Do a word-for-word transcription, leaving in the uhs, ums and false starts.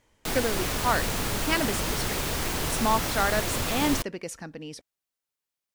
particularly hard in the cannabis industry. Small startups and the biggest companies